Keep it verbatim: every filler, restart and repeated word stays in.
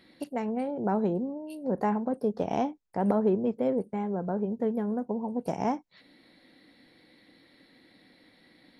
Chắc đang cái bảo hiểm người ta không có chi trả, cả bảo hiểm y tế Việt Nam và bảo hiểm tư nhân nó cũng không có trả.